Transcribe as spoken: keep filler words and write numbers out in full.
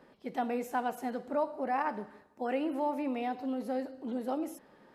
que também estava sendo procurado por envolvimento nos, nos homicídios.